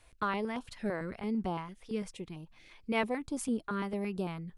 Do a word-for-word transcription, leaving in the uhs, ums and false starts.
I left her and Beth yesterday, never to see either again.